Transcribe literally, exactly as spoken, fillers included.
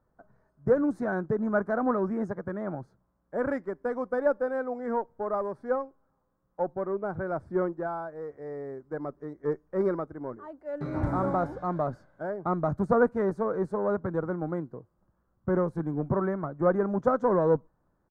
denunciante ni marcáramos la audiencia que tenemos. Enrique, ¿te gustaría tener un hijo por adopción o por una relación ya eh, eh, de, eh, eh, en el matrimonio? Ay, qué lindo. Ambas, ambas, ¿Eh? ambas. Tú sabes que eso, eso va a depender del momento, pero sin ningún problema. Yo haría el muchacho o lo adopto.